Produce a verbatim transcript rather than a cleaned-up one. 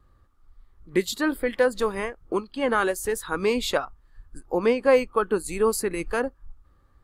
digital filters जो हैं उनकी एनालिसिस हमेशा ओमेगा इक्वल टू जीरो से लेकर